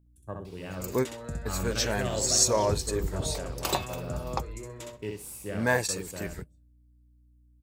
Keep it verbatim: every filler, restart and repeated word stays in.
probably out. Look, it's um, the change, the size difference. It's yeah, massive difference.